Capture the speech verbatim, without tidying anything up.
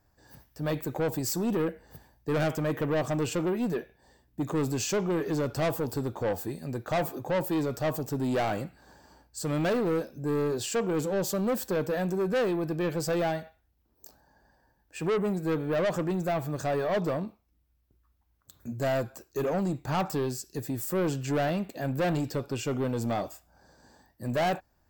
to make the coffee sweeter, they don't have to make a bracha on the sugar either, because the sugar is a tafel to the coffee, and the coffee is a tafel to the yayin. So Memele, the sugar is also nifter at the end of the day with the birchas hayayin. Shabur brings the halacha brings down from the Chayei Adam that it only patters if he first drank and then he took the sugar in his mouth. In that